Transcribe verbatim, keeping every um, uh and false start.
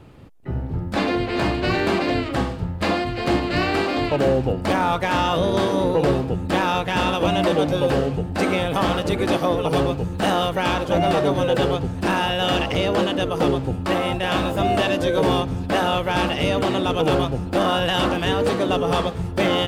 Cow, cow, cow, cow, I wanna do two. Chicken horn, the chicken's a whole hubba. Hell fried, the trucker like I wanna double. I love the air, wanna double hubba. Laying down to something that a chicken want. Hell fried, the air, wanna love a hubba. Lord, love the mouth, chicken love a hubba.